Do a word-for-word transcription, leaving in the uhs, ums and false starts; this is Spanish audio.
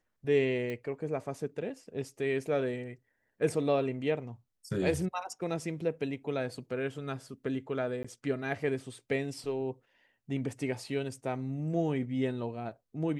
de, creo que es la fase tres. Este es la de El Soldado del Invierno. Es Sí. más que una simple película de superhéroes, es una su- película de espionaje, de suspenso, de investigación. Está muy bien logra- muy